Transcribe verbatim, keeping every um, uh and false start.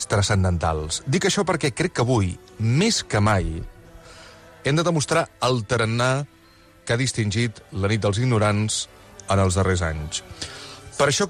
transcendentals. Dic això perquè crec que avui, més que mai, hem de demostrar el tarannà que ha distingit la nit dels ignorants en els darrers anys. Per això